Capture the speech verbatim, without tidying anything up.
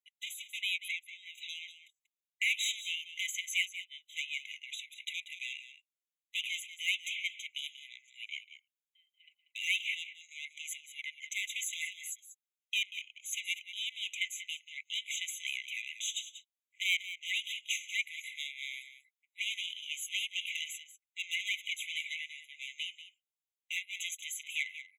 Really, really, really, really, really, really, really, really, really, really, really, really, really, really,